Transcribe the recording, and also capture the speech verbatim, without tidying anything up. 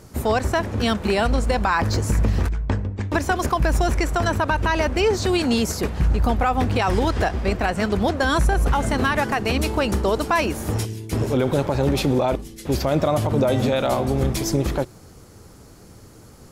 Força e ampliando os debates. Conversamos com pessoas que estão nessa batalha desde o início e comprovam que a luta vem trazendo mudanças ao cenário acadêmico em todo o país. Eu lembro quando eu passei no vestibular, só entrar na faculdade já era algo muito significativo.